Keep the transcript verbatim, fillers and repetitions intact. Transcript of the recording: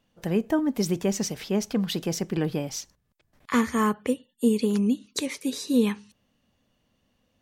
Τρίτο με τις δικές σας ευχές και μουσικές επιλογές. Αγάπη, ειρήνη και ευτυχία.